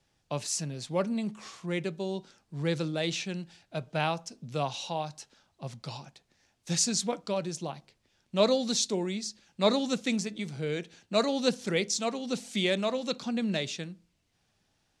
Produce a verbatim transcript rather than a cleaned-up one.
of sinners. What an incredible revelation about the heart of God. This is what God is like. Not all the stories, not all the things that you've heard, not all the threats, not all the fear, not all the condemnation.